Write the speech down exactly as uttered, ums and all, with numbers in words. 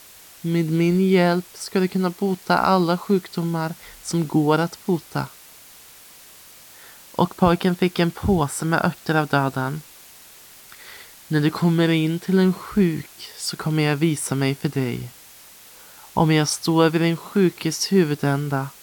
Med min hjälp ska du kunna bota alla sjukdomar som går att bota. Och pojken fick en påse med örter av döden. När du kommer in till en sjuk så kommer jag visa mig för dig. Om jag står vid en sjukes huvudända